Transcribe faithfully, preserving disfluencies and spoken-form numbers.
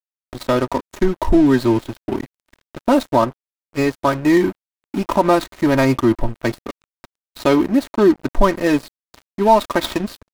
So I've got two cool resources for you. The first one is my new e-commerce Q and A group on Facebook. So in this group, the point is, you ask questions